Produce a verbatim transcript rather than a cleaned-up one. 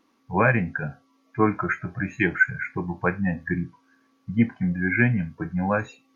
Варенька, только что присевшая, чтобы поднять гриб, гибким движением поднялась